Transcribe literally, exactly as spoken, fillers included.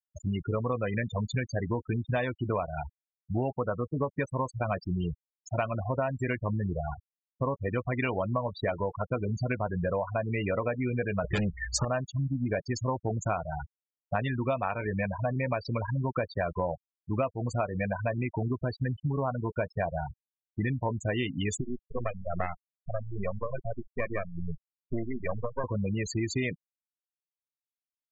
주니 그러므로 너희는 정신을 차리고 근신하여 기도하라. 무엇보다도 뜨겁게 서로 사랑하시니 사랑은 허다한 죄를 덮느니라. 서로 대접하기를 원망 없이 하고 각각 은사를 받은 대로 하나님의 여러 가지 은혜를 맡은 선한 청지기같이 서로 봉사하라. 만일 누가 말하려면 하나님의 말씀을 하는 것 같이 하고 누가 봉사하려면 하나님이 공급하시는 힘으로 하는 것 같이 하라. 이는 범사에 예수 그리스도로 말미암아 하나님의 영광을 받으시게 하려 함이니 그에게 영광과 권능이 세세